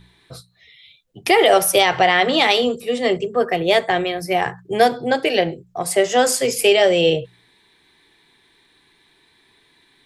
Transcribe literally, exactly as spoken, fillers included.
Y claro, o sea, para mí ahí influye en el tiempo de calidad también, o sea, no, no te lo, o sea, yo soy cero de